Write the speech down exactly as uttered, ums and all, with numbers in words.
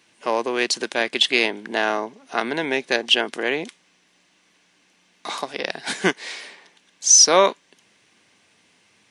all the way to the package game. Now, I'm going to make that jump. Ready? Oh, yeah. So,